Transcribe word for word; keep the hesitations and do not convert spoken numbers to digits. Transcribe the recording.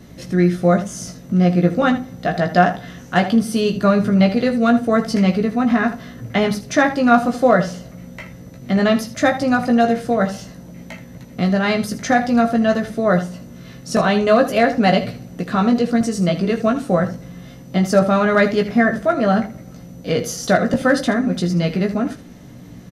three fourths, negative one, dot, dot, dot. I can see going from negative one fourth to negative one half, I am subtracting off a fourth, and then I'm subtracting off another fourth, and then I am subtracting off another fourth. So I know it's arithmetic. The common difference is negative one fourth, and so if I want to write the apparent formula, it's start with the first term, which is negative one.